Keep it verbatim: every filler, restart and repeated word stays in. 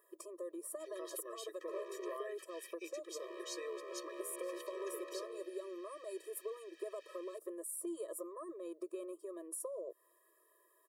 eighteen thirty-seven, a special collection of fairy tales for children. The story follows the journey of a young mermaid who's willing to give up her life in the sea as a mermaid to gain a human soul.